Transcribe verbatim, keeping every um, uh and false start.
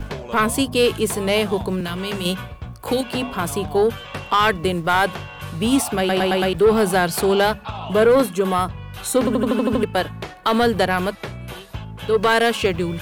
फांसी के इस नए हुक्मनामे में खो की फांसी को आठ दिन बाद बीस मई दो हज़ार सोलह बरोज जुमा सुबह पर अमल दरामद दोबारा शेड्यूल